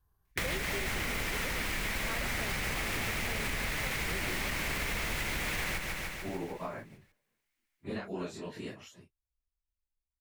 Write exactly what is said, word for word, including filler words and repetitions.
Kuuluuko paremmin? Minä kuulen sinut hienosti.